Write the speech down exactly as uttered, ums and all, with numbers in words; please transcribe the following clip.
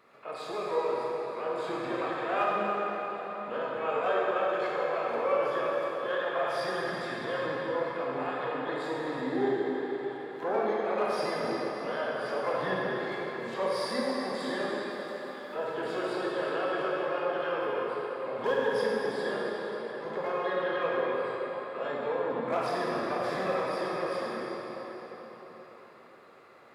A sua voz vai no seu dia marcado, né, para lá e para transformar agora, já pega a vacina que tiver, não importa a marca, não tem sommelier, tome a vacina, né, salva vidas. Só cinco por cento das pessoas são internadas já tomaram a primeira dose. noventa e cinco por cento não tomaram nem a primeira dose. Tá? Então, vacina, vacina, vacina, vacina.